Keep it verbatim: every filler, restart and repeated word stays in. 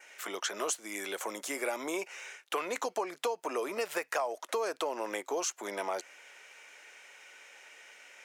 Φιλοξενώ στη τηλεφωνική γραμμή τον Νίκο Πολιτόπουλο. Είναι δεκαοκτώ ετών ο Νίκος που είναι μαζί.